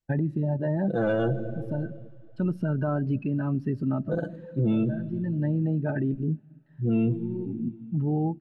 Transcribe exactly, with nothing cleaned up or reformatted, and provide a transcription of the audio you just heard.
घड़ी से याद आया। सर, चलो सरदार जी के नाम से सुनाता हूँ। हम्म। सरदार जी ने नई नई गाड़ी ली, हम्म। वो